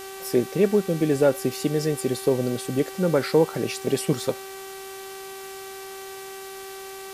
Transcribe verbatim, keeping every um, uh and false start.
требует мобилизации всеми заинтересованными субъектами большого количества ресурсов.